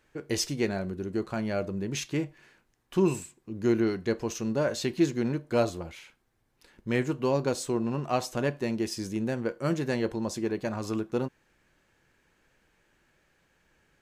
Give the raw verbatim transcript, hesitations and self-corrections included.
Eski Genel Müdürü Gökhan Yardım demiş ki, Tuz Gölü deposunda sekiz günlük gaz var. Mevcut doğalgaz sorununun arz talep dengesizliğinden ve önceden yapılması gereken hazırlıkların